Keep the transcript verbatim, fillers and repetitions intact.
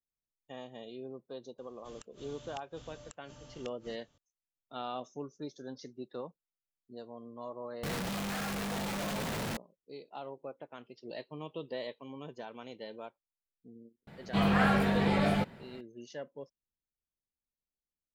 হ্যাঁ, হ্যাঁ, ইউরোপে যেতে পারলে ভালো হতো। ইউরোপে আগে কয়েকটা কান্ট্রি ছিল যে ফুল ফ্রি স্টুডেন্টশিপ দিত, যেমন নরওয়ে, আহ, এই আরো কয়েকটা কান্ট্রি ছিল, এখনো তো দেয়, এখন মনে হয় জার্মানি দেয়, বাট জার্মানিতে আসলে এই ভিসা